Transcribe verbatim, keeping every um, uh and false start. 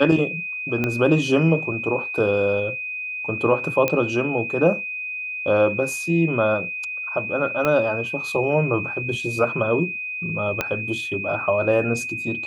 بالنسبة لي بالنسبة لي الجيم كنت رحت كنت رحت فترة جيم وكده. آه، بس ما حب انا انا يعني شخص عموما ما بحبش الزحمة قوي. ما بحبش يبقى حواليا ناس كتير